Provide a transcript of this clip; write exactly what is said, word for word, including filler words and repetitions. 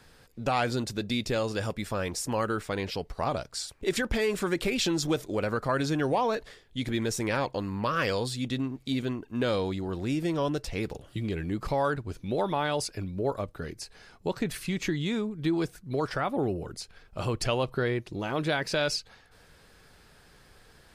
dives into the details to help you find smarter financial products. If you're paying for vacations with whatever card is in your wallet, you could be missing out on miles you didn't even know you were leaving on the table. You can get a new card with more miles and more upgrades. What could future you do with more travel rewards? A hotel upgrade, lounge access?